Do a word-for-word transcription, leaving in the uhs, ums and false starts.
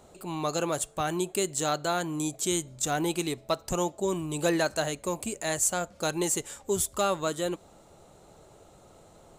एक मगरमच्छ पानी के ज़्यादा नीचे जाने के लिए पत्थरों को निगल जाता है, क्योंकि ऐसा करने से उसका वजन